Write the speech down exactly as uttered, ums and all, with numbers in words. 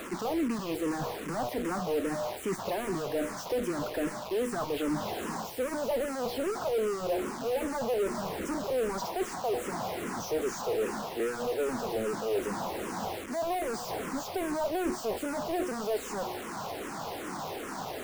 Светлана Березина, двадцать два года, сестра Олега, студентка, ей замужем. Сегодня довольно чувствую мира, я могу, терпение, может, хочешь пойти? Что с тобой? Я не говорю, как мы проводим. Да, Ларис, ну что, не волнуйся, кинотеатр зачем?